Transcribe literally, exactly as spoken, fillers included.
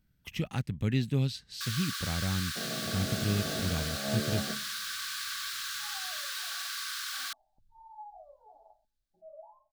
چھُ اتھ بٔڑِس دۄہس صحیح پراران گانٹہٕ بیٛٲر اُڑاونہٕ خٲطرٕ۔